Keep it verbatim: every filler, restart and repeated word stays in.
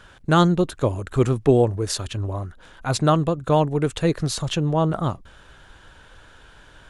None but God could have borne with such an one, as none but God would have taken such an one up.